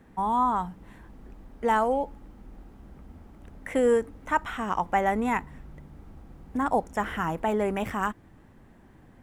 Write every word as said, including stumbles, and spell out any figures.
อ๋อแล้วคือถ้าผ่าออกไปแล้วเนี่ยหน้าอกจะหายไปเลยไหมคะ